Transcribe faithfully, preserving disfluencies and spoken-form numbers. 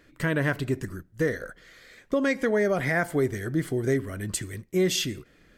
kind of have to get the group there. They'll make their way about halfway there before they run into an issue.